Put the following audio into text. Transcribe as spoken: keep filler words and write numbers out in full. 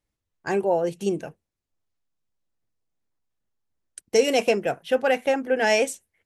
algo distinto. Te doy un ejemplo. Yo, por ejemplo, una vez